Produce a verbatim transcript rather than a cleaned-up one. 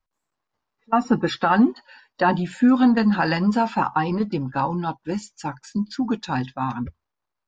Klasse bestand, da die führenden Hallenser Vereine dem Gau Nordwestsachsen zugeteilt waren.